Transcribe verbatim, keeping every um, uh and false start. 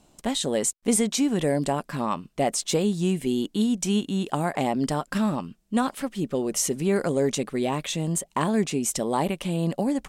specialist, visit Juvederm dot com. That's J U V E D E R M dot com. Not for people with severe allergic reactions, allergies to lidocaine, or the